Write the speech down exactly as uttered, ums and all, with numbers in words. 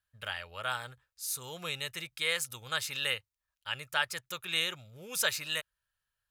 ड्रायव्हरान स म्हयने तरी केंस धुंवनाशिल्ले आनी ताचे तकलेर मूस आशिल्ले.